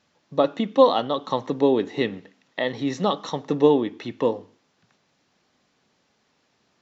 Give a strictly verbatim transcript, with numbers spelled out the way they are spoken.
But people are not comfortable with him, and he's not comfortable with people.